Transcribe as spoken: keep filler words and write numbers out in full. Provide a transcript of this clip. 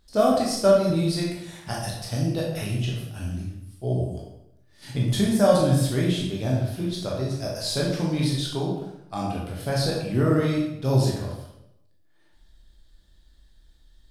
started studying music at the tender age of only four. In two thousand three, she began her flute studies at the Central Music School under Professor Yuri Dolzikov.